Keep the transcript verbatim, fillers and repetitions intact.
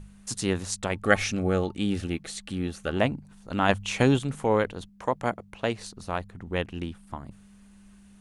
The this digression will easily excuse the length, and I have chosen for it as proper a place as I could readily find.